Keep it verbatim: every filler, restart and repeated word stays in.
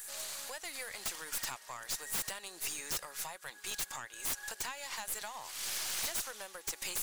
Whether you're into rooftop bars with stunning views or vibrant beach parties, Pattaya has it all. Just remember to pace